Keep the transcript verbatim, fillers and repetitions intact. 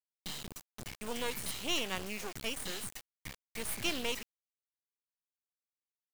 You will notice here in unusual places, your skin may be